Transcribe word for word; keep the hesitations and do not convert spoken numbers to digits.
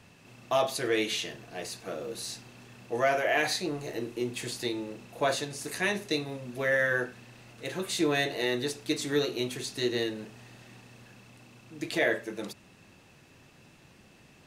observation, I suppose. Or rather, asking an interesting question. It's the kind of thing where it hooks you in and just gets you really interested in the character themselves.